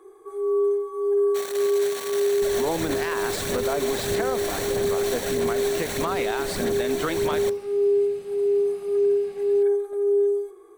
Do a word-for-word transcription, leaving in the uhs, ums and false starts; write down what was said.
Roman asked, but I was terrified. I thought that he might kick my ass and then drink my...